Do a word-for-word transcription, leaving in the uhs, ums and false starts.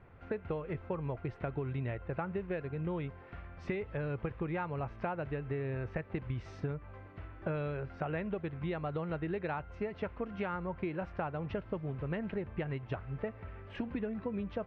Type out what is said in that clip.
perfetto e formò questa collinetta, tanto è vero che noi se eh, percorriamo la strada del, del sette bis eh, salendo per via Madonna delle Grazie ci accorgiamo che la strada a un certo punto, mentre è pianeggiante, subito incomincia